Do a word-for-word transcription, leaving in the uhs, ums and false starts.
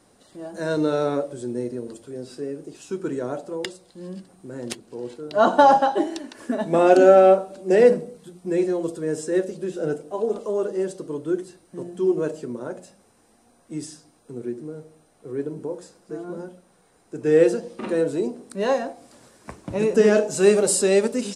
Ja. En uh, dus in negentienhonderdtweeënzeventig, super jaar trouwens, hmm. mijn geboorte. Maar uh, nee, negentienhonderdtweeënzeventig dus, en het aller, allereerste product dat hmm. toen werd gemaakt, is een ritme, een rhythm box, zeg ja. maar. De deze, kan je hem zien? Ja, ja. En de T R zevenenzeventig.